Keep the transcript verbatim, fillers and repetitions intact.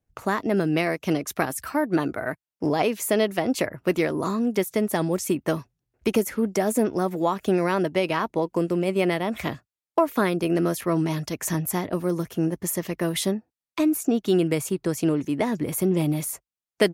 Platinum American Express card member, life's an adventure with your long-distance amorcito. Because who doesn't love walking around the Big Apple con tu media naranja? Or finding the most romantic sunset overlooking the Pacific Ocean? And sneaking in besitos inolvidables in Venice. The